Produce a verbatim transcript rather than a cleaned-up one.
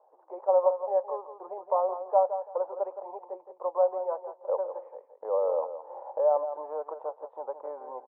Cake ale vlastně jako s druhým plánem říká, ale jsou tady knihy, které ty problémy nějakým způsobem řeší. Jo, jo, jo. Já myslím, že jako částečně taky vznik